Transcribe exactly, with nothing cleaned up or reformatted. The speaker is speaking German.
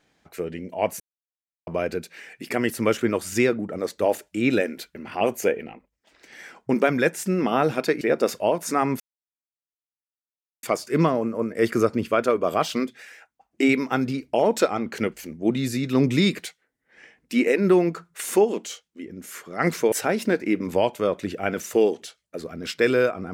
merkwürdigen Orts arbeitet. Ich kann mich zum Beispiel noch sehr gut an das Dorf Elend im Harz erinnern. Und beim letzten Mal hatte ich erklärt, dass Ortsnamen fast immer und, und ehrlich gesagt nicht weiter überraschend eben an die Orte anknüpfen, wo die Siedlung liegt. Die Endung Furt, wie in Frankfurt, zeichnet eben wortwörtlich eine Furt, also eine Stelle an einem